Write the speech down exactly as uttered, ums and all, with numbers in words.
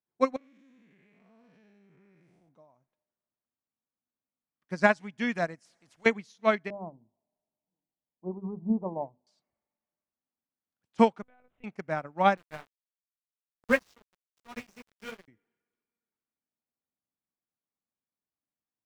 What, what, oh God. Because as we do that, it's, it's where we slow down, where we review the loss. Talk about it, think about it, write about it. It's not easy to do.